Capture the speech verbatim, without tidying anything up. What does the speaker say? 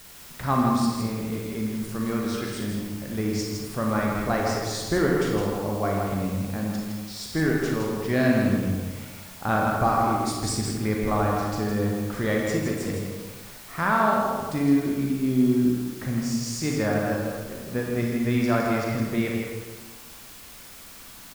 comes, in, in, from your description at least, from a place of spiritual awakening and spiritual journeying, uh, but it's specifically applied to creativity. How do you consider that, that these ideas can be